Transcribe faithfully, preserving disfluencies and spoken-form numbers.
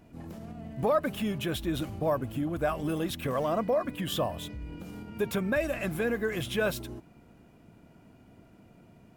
Barbecue just isn't barbecue without Lily's Carolina barbecue sauce. The tomato and vinegar is just